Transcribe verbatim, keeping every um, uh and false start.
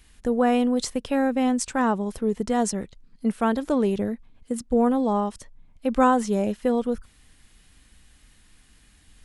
The way in which the caravans travel through the desert. In front of the leader is borne aloft a brazier filled with